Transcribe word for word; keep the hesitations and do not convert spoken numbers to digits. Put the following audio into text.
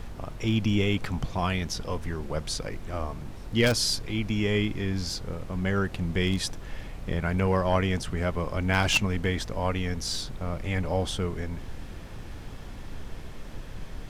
uh, A D A compliance of your website. Um, yes, A D A is uh, American-based, and I know our audience, we have a, a nationally based audience uh, and also in